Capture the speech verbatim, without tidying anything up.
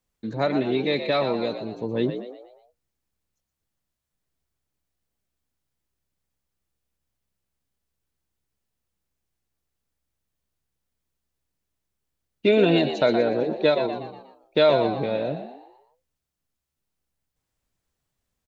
घर नहीं गए, क्या हो गया तुमको भाई? क्यों नहीं अच्छा गया भाई? क्या हो गया? क्या हो गया यार?